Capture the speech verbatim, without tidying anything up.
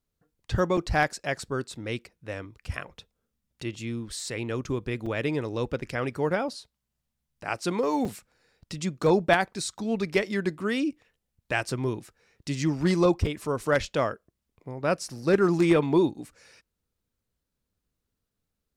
TurboTax experts make them count. Did you say no to a big wedding and elope at the county courthouse? That's a move. Did you go back to school to get your degree? That's a move. Did you relocate for a fresh start? Well, that's literally a move.